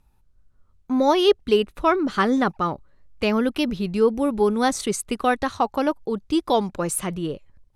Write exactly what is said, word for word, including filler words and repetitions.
মই এই প্লেটফৰ্ম ভাল নাপাওঁ। তেওঁলোকে ভিডিঅ'বোৰ বনোৱা সৃষ্টিকৰ্তাসকলক অতি কম পইচা দিয়ে।